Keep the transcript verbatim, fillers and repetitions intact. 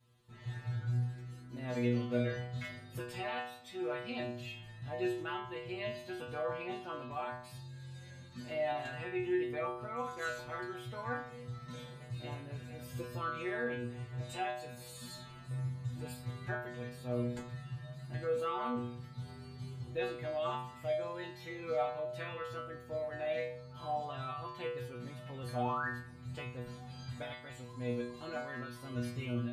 Navigate better. It's attached to a hinge. I just mount the hinge, just a door hinge on the box. And heavy duty Velcro, they're at the hardware store. And it, it sits on here and attaches just perfectly. So that goes on, it doesn't come off. If I go into a hotel or something for overnight, I'll, uh, I'll take this with me, pull this off, take the backrest with me, but I'm not worried about someone stealing it.